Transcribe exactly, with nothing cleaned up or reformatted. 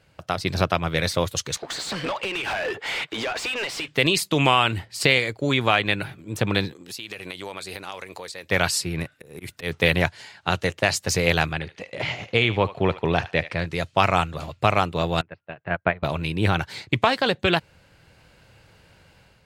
siinä sataman vieressä ostoskeskuksessa. No anyhow. Ja sinne sitten istumaan se kuivainen, semmoinen siiderinen juoma siihen aurinkoiseen terassiin yhteyteen. Ja ajattelin, että tästä se elämä nyt ei voi kuule kun lähteä käyntiin ja parantua, parantua vaan tästä tämä päivä on niin ihana. Niin paikalle pölä